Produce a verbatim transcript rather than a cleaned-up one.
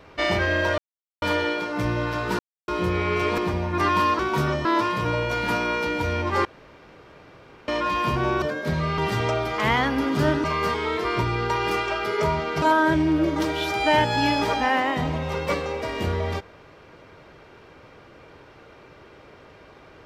And the lunch that you had